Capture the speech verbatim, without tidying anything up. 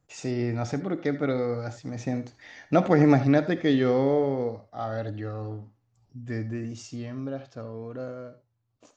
Sí, no sé por qué, pero así me siento. No, pues imagínate que yo, a ver, yo desde diciembre hasta ahora.